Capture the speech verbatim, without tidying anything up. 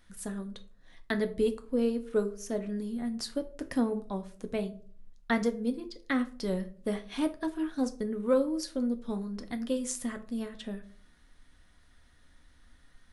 sound, and a big wave rose suddenly and swept the comb off the bank. And a minute after, the head of her husband rose from the pond and gazed sadly at her.